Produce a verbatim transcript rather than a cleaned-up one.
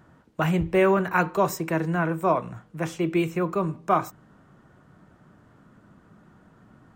Mae hi'n byw yn agos i Gaernarfon, felly bydd hi o gwmpas